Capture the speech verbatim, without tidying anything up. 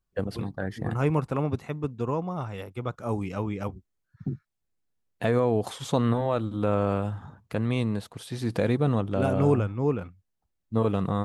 ده ما وبن- سمعتهاش يعني. وبنهايمر طالما بتحب الدراما هيعجبك قوي قوي قوي. ايوه، وخصوصا ان هو ال كان مين، سكورسيزي تقريبا لا، ولا؟ نولان نولان. نولان، اه.